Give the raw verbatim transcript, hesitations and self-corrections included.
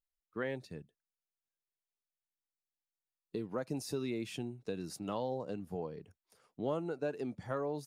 granted a reconciliation that is null and void, one that imperils